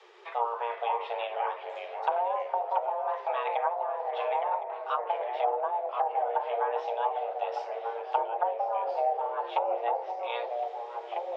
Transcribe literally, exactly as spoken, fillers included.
Or refunctioning or somebody schematic enrollment, generic, optimization, optimization, simulation of this, through this, and